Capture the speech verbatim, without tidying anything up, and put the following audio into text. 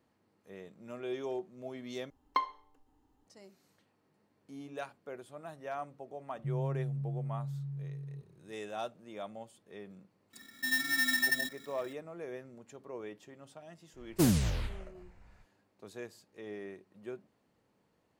eh, no le digo muy bien. Sí. Y las personas ya un poco mayores, un poco más eh, de edad, digamos, eh, como que todavía no le ven mucho provecho y no saben si subir. Entonces, eh, yo